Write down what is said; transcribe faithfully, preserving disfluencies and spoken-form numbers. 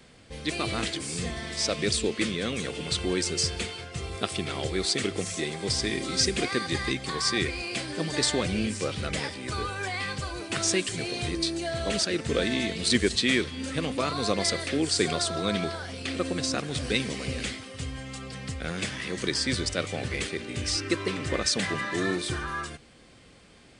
de falar de mim, saber sua opinião em algumas coisas. Afinal, eu sempre confiei em você e sempre acreditei que você é uma pessoa ímpar na minha vida. Aceite o meu convite. Vamos sair por aí, nos divertir, renovarmos a nossa força e nosso ânimo para começarmos bem o amanhã. Ah, eu preciso estar com alguém feliz, que tenha um coração bondoso,